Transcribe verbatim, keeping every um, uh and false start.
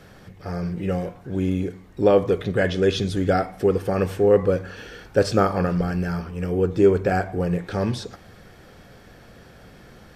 Um, you know, we love the congratulations we got for the Final Four, but that's not on our mind now. You know, we'll deal with that when it comes.